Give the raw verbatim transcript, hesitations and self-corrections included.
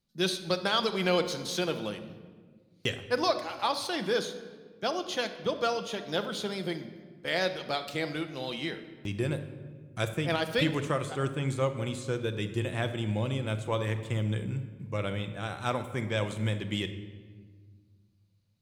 This, but now that we know it's incentive laden. Yeah. And look, I'll say this: Belichick, Bill Belichick, never said anything bad about Cam Newton all year. He didn't. I think, and I think people try to stir things up when he said that they didn't have any money and that's why they had Cam Newton. But I mean, I, I don't think that was meant to be a